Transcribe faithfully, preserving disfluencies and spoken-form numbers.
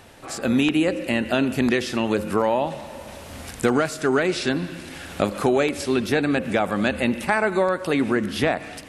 Immediate and unconditional withdrawal, the restoration of Kuwait's legitimate government, and categorically reject